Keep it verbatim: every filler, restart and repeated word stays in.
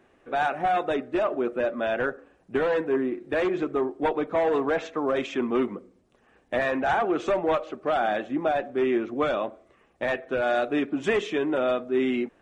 about how they dealt with that matter during the days of the what we call the Restoration Movement. And I was somewhat surprised, you might be as well, at uh, the position of the